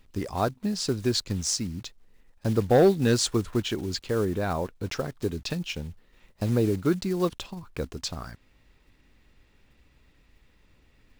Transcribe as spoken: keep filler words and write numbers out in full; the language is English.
The oddness of this conceit, and the boldness with which it was carried out, attracted attention, and made a good deal of talk at the time.